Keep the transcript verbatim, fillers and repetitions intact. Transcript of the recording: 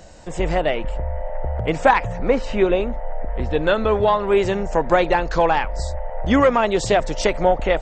headache. In fact, misfueling is the number one reason for breakdown call-outs. You remind yourself to check more carefully.